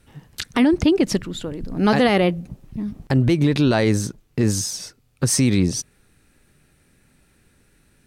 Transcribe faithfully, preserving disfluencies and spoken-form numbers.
I don't think it's a true story though. Not and, that I read. Yeah. And Big Little Lies is a series.